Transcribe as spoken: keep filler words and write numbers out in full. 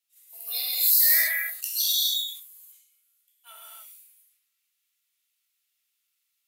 Windsor. Um.